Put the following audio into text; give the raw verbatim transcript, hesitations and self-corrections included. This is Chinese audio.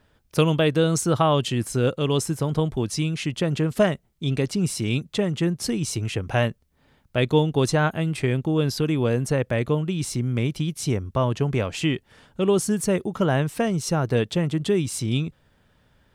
总统拜登四号指责俄罗斯总统普京是战争犯，应该进行战争罪行审判。白宫国家安全顾问苏利文在白宫例行媒体简报中表示，俄罗斯在乌克兰犯下的战争罪行